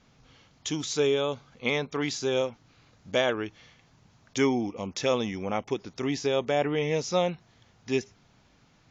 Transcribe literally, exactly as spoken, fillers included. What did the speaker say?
two cell and three cell battery. Dude, I'm telling you, when I put the three cell battery in here, son, this